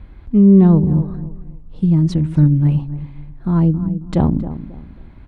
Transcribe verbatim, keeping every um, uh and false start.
"No," he answered firmly. "I don't."